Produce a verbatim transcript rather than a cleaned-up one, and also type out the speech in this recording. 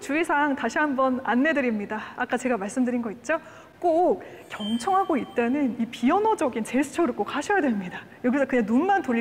주의사항 다시 한번 안내드립니다. 아까 제가 말씀드린 거 있죠? 꼭 경청하고 있다는 이 비언어적인 제스처를 꼭 하셔야 됩니다. 여기서 그냥 눈만 돌리고